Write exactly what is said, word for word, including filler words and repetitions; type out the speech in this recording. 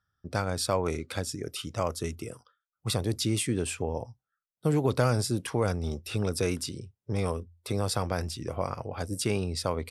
你大概稍微开始有提到这一点，我想就接续的说，那如果当然是突然你听了这一集没有听到上半集的话，我还是建议稍微